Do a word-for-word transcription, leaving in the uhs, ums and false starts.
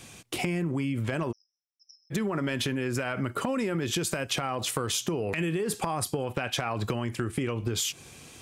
can we ventilate? I do want to mention is that meconium is just that child's first stool, and it is possible if that child's going through fetal distress